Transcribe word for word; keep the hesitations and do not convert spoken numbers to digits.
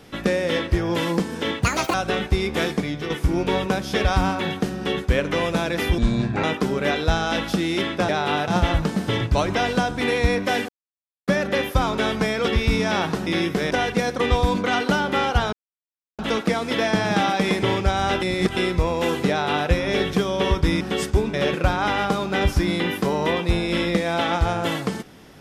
D'antica il grigio fumo nascerà per donare sfumature alla città. Poi dalla pineta il verde fa una melodia, diventa dietro un'ombra l'amaranto che ha un'idea. In un attimo viareggio di spunterà una sinfonia.